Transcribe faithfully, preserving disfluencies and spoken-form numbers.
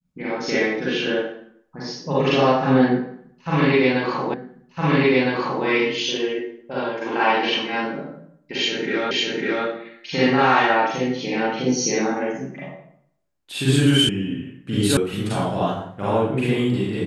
了解，就是我不知道他们他们那边的口味，他们那边的口味是呃主打一个什么样的？就是比如偏辣呀、偏甜啊、偏咸啊，还是怎么着？比较平常化，然后偏一点点